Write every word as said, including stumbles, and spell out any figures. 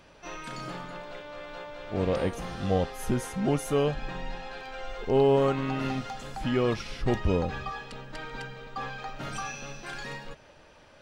Oder Exorzismusse. Und vier Schuppe.